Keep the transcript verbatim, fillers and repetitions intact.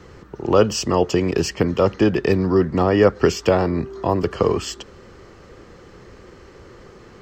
Lead smelting is conducted in Rudnaya Pristan on the coast.